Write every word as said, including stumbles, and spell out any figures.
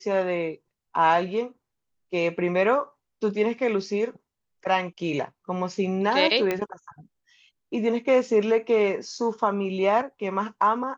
de a alguien que primero tú tienes que lucir tranquila, como si nada okay. estuviese pasando. Y tienes que decirle que su familiar que más ama